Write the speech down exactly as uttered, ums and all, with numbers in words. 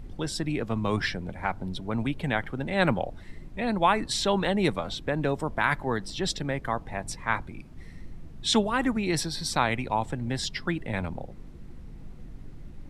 multiplicity of emotion that happens when we connect with an animal, and why so many of us bend over backwards just to make our pets happy. So why do we as a society often mistreat animals?